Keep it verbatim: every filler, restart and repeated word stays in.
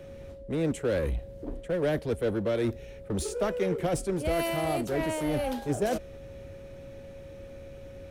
Me and Trey. Trey Ratcliffe, everybody, from stuck in customs dot com. Great to see you. Is that